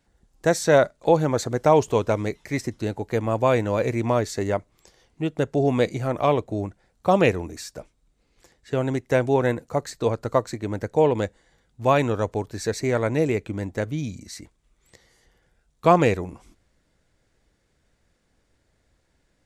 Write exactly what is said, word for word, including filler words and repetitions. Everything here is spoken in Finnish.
Tässä ohjelmassa me taustoitamme kristittyjen kokemaa vainoa eri maissa ja nyt me puhumme ihan alkuun Kamerunista. Se on nimittäin vuoden kaksituhattakaksikymmentäkolme vainoraportissa siellä neljäkymmentäviisi. Kamerun.